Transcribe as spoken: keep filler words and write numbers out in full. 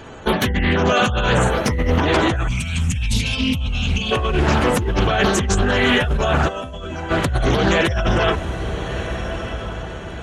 Симпатичная ладонь, рядом.